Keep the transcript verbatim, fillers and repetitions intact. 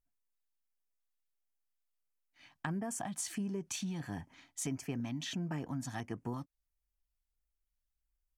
Anders als viele Tiere sind wir Menschen bei unserer Geburt